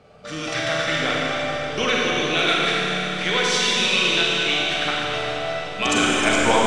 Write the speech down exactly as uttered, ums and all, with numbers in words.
空気たくりがどれほど長く険しいものになっていくか学ぶ。